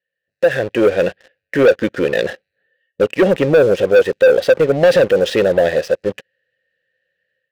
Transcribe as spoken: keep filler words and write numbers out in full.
tähän työhön työkykyinen, mutta johonkin muuhun sä voisit olla. Sä oot niin kuin masentunut siinä vaiheessa, että nyt